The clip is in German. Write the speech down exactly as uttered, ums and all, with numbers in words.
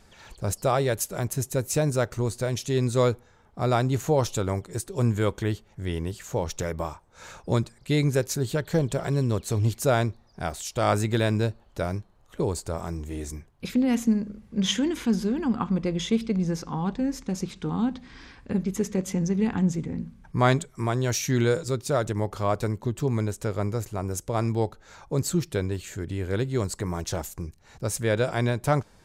Dass da jetzt ein Zisterzienserkloster entstehen soll, allein die Vorstellung ist unwirklich, wenig vorstellbar. Und gegensätzlicher könnte eine Nutzung nicht sein. Erst Stasi-Gelände, dann Klosteranwesen. Ich finde, das ist ein, eine schöne Versöhnung auch mit der Geschichte dieses Ortes, dass sich dort äh, die Zisterzienser wieder ansiedeln. Meint Manja Schüle, Sozialdemokratin, Kulturministerin des Landes Brandenburg und zuständig für die Religionsgemeinschaften. Das werde eine Tank